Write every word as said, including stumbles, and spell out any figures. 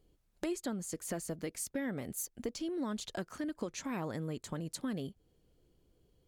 Based on the success of the experiments, the team launched a clinical trial in late twenty twenty.